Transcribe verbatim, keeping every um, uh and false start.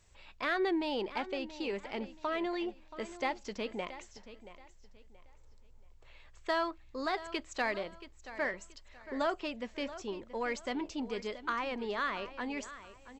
and the main F A Qs, and finally, the steps to take next. So, let's get started. First, locate the fifteen or seventeen digit I M E I on your